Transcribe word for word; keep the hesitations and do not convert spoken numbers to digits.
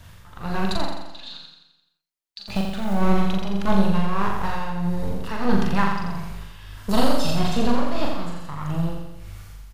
allora certo che tu nel tuo tempo libero ehm, fai volontariato. Volevo chiederti dove e cosa fai?